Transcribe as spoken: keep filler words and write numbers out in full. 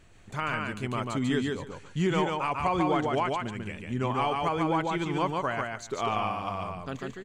times. It came, it came out two years, years ago. ago. You know, you know I'll, I'll probably watch Watchmen, Watchmen again. again. You know, you know I'll, I'll probably watch, watch even Lovecraft. Uh, Country?